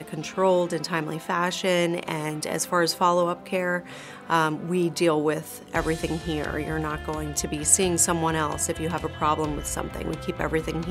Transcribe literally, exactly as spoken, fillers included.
controlled and timely fashion. And as far as follow-up care, um, we deal with everything here. You're not going to be seeing someone else if you have a problem with something. We keep everything here.